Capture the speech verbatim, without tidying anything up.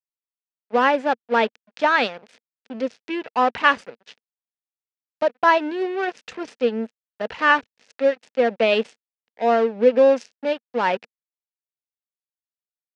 rise up like giants to dispute our passage. But by numerous twistings the path skirts their base, or wriggles snake-like